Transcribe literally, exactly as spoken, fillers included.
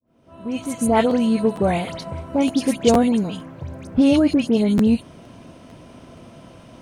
This is Natalie Ewell Grant. Thank you for joining me. Here we begin a new